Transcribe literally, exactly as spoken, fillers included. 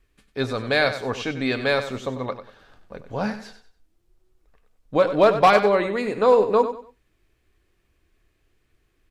is a mess or should be a mess or something like like what? What what Bible are you reading? No, no.